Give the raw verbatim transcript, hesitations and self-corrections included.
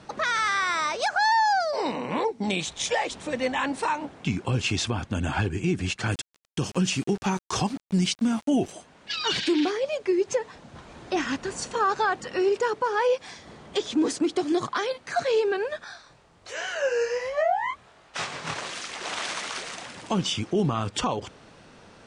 Opa, juhu! Nicht schlecht für den Anfang. Die Olchis warten eine halbe Ewigkeit. Doch Olchi-Opa kommt nicht mehr hoch. Ach du meine Güte. Er hat das Fahrradöl dabei. Ich muss mich doch noch eincremen. Olchi-Oma taucht